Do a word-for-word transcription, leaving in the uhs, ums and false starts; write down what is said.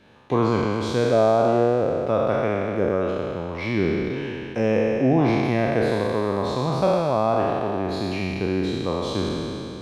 Por exemplo, você é da área, está tá querendo migrar de tecnologia, é, hoje quem é a questão da programação, mas sabe uma área que poderia ser de interesse para você?